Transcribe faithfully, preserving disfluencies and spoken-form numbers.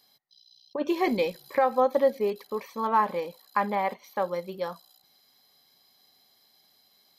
Wedi hynny, profodd ryddid wrth lafaru, a nerth a weddïo.